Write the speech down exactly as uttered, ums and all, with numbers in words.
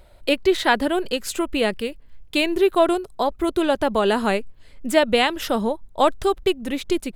একটি সাধারণ এক্সট্রপিয়াকে কেন্দ্রীকরণ অপ্রতুলতা বলা হয়, যা ব্যায়াম সহ অর্থপ্টিক দৃষ্টি চিকিৎসার জন্য হয়।